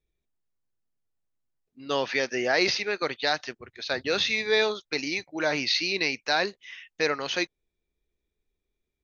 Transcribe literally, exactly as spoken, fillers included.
No, fíjate, ahí sí me corchaste, porque, o sea, yo sí veo películas y cine y tal, pero no soy